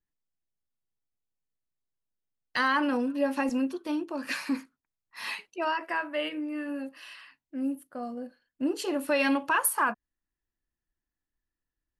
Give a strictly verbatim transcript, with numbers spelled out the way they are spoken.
Ah, não, já faz muito tempo que eu acabei minha, minha escola. Mentira, foi ano passado.